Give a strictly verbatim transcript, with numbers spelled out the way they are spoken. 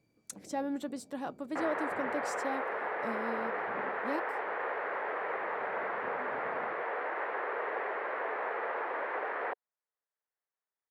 chciałabym, żebyś trochę opowiedział o tym w kontekście, yy, jak